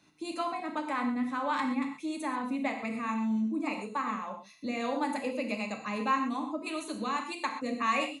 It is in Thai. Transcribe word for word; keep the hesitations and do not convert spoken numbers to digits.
พี่ก็ไม่รับประกันนะคะว่าอันเนี้ยพี่จะฟีดแบ็กไปทางผู้ใหญ่หรือเปล่าแล้วมันจะเอฟเฟกต์ยังไงกับไอซ์บ้างเนาะเพราะพี่รู้สึกว่าพี่ตักเตือนไอซ์